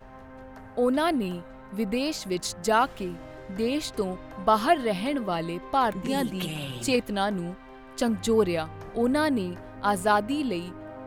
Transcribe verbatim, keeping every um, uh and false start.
ਉਨ੍ਹਾਂ ਨੇ ਵਿਦੇਸ਼ ਵਿੱਚ ਜਾ ਕੇ ਦੇਸ਼ ਤੋਂ ਬਾਹਰ ਰਹਿਣ ਵਾਲੇ ਭਾਰਤੀਆਂ ਦੀ ਚੇਤਨਾ ਨੂੰ ਝੰਜੋਰਿਆ। ਉਨ੍ਹਾਂ ਨੇ ਆਜ਼ਾਦੀ ਲਈ